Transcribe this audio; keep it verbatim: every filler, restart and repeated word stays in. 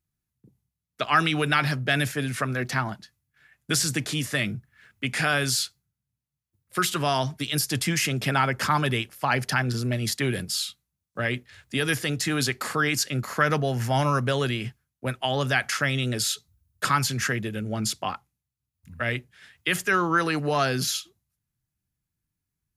The Army would not have benefited from their talent. This is the key thing, because first of all, the institution cannot accommodate five times as many students, right? The other thing too is it creates incredible vulnerability when all of that training is concentrated in one spot, right? If there really was